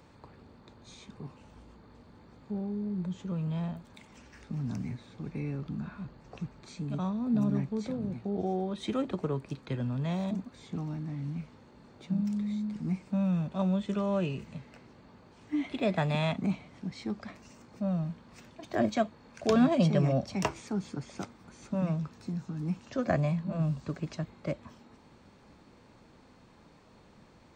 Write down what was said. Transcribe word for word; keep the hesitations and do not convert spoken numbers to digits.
おー、面白いね。そうなんです。それがこっちにあー、なるほど。おー、白いところを切ってるのね。しょうがないね。ちょんとしてね。うん、あ、面白い。綺麗だね。ね、そうしようか。うん。そしたらじゃあこの辺でも。そうそうそう。そうね、こっちの方ね。そうだね。うん、溶けちゃって。